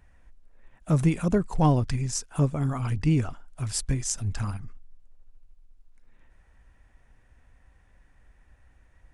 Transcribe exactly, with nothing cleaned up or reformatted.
of the other qualities of our idea of space and time.